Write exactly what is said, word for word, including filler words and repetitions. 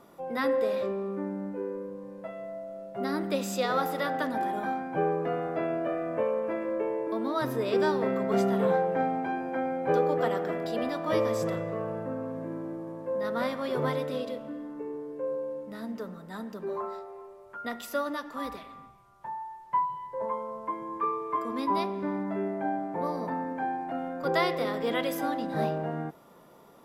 なんてなんて幸せだったのだろう。思わず笑顔をこぼしたら、どこからか君の声がした。名前を呼ばれている。何度も何度も泣きそうな声で。ごめんね、もう答えてあげられそうにない。